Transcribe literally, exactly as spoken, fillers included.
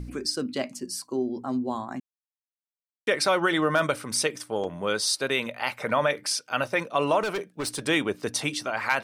favourite subject at school and why? The subjects I really remember from sixth form was studying economics, and I think a lot of it was to do with the teacher that I had